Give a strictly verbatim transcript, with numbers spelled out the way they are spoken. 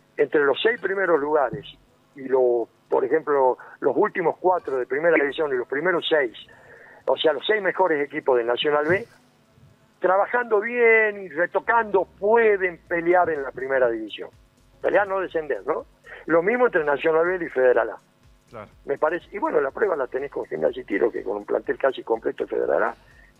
entre los seis primeros lugares y los, por ejemplo, los últimos cuatro de primera división y los primeros seis, o sea, los seis mejores equipos del Nacional B, trabajando bien y retocando, pueden pelear en la primera división. Pelear, no descender, ¿no? Lo mismo entre Nacional B y Federal A. Claro. Me parece, y bueno, la prueba la tenés con Gimnasia y Tiro, que con un plantel casi completo de Federal A,